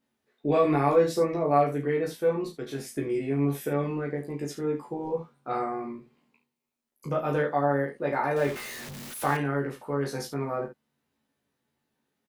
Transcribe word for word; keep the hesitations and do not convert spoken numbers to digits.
well knowledge on a lot of the greatest films, but just the medium of film, like I think it's really cool. Um, but other art, like I like fine art, of course. I spend a lot of